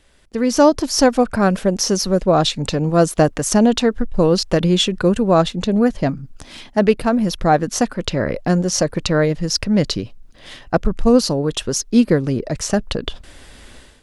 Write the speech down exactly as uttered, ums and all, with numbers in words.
The result of several conferences with Washington was that the senator proposed that he should go to Washington with him and become his private secretary and the secretary of his committee, a proposal which was eagerly accepted.